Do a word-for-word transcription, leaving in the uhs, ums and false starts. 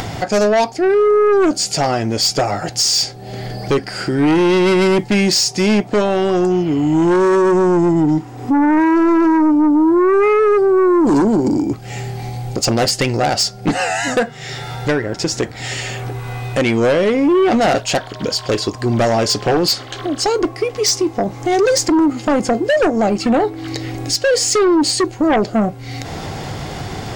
After the walkthrough, it's time to start. The creepy steeple. Ooh. Ooh. That's some nice stained glass. Very artistic. Anyway, I'm gonna check this place with Goombella, I suppose. Inside the creepy steeple, at least the moon provides a little light, you know? This place seems super old, huh?